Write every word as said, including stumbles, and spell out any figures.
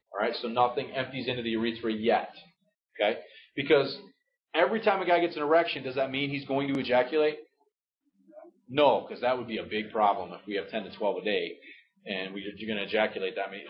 All right, so nothing empties into the urethra yet. Okay, because every time a guy gets an erection, does that mean he's going to ejaculate? No, because that would be a big problem if we have ten to twelve a day, and we, you're going to ejaculate that many.